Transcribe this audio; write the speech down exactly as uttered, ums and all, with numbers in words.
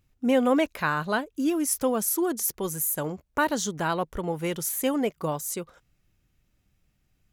Meu nome é Carla e eu estou à sua disposição para ajudá-lo a promover o seu negócio